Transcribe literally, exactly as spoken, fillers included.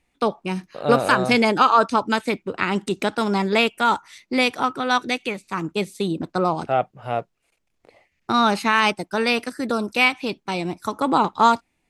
ตกไงเออเออลบสามคะแนนอ้อเอาท็อปมาเสร็จปุ๊บอ่ะอังกฤษก็ตรงนั้นเลขก็เลขอ้อก็ลอกได้เกรดสามเกรดสี่มาตลอดครับครับอ๋อใช่แต่ก็เลขก็คือโดนแก้เพจไปอะเขาก็บอกอ้อ